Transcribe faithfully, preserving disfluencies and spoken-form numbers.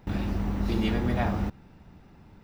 ปีนี้ไม่ไม่ได้วะ